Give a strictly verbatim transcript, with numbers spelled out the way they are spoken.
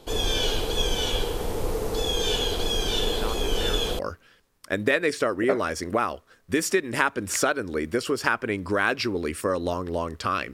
And then they start realizing, wow, this didn't happen suddenly. This was happening gradually for a long, long time.